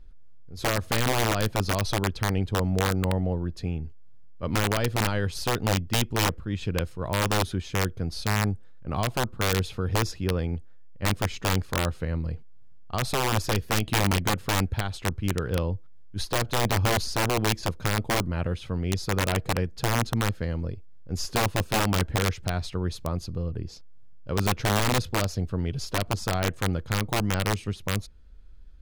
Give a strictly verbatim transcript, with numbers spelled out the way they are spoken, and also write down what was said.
And so our family life is also returning to a more normal routine. But my wife and I are certainly deeply appreciative for all those who shared concern and offered prayers for his healing and for strength for our family. I also want to say thank you to my good friend Pastor Peter Ill, who stepped in to host several weeks of Concord Matters for me so that I could attend to my family and still fulfill my parish pastor responsibilities. That was a tremendous blessing for me to step aside from the Concord Matters responsibility